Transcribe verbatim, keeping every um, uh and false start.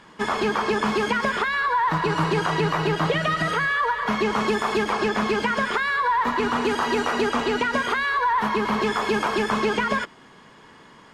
You, you, you got the power. You, you, you, you, you got the power. You, you, you, you, you got the power. You, you, you, you, you got the power. You, you, you, you, you got the